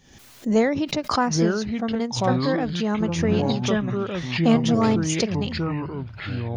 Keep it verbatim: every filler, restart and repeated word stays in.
There he took classes from an instructor of geometry in German, Angeline Stickney.